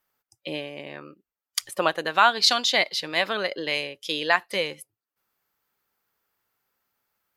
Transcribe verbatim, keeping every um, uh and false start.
זאת אומרת, הדבר הראשון ש, שמעבר לקהילת